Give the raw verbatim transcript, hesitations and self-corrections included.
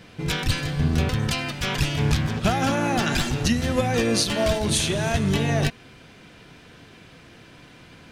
Ага, дива из молчания.